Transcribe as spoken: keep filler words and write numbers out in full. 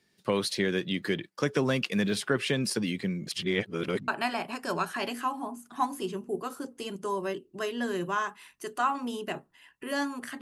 post here that you could click the link in the description so that you can นั่นแหละถ้าเกิดว่าใครได้เข้าห้องห้องสีชมพูก็คือเตรียมตัวไว้ไว้เลยว่าจะต้องมีแบบเรื่อง